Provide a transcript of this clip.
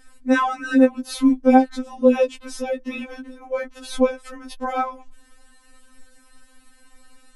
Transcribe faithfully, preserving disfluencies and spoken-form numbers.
Now and then it would swoop back to the ledge beside David and wipe the sweat from his brow.